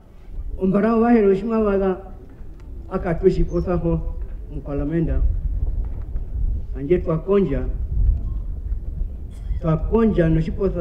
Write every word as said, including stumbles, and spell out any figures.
Umbara wa Hiroshima wala akatwishi kota ho mpalamenda anje twakonja twakonja no shipota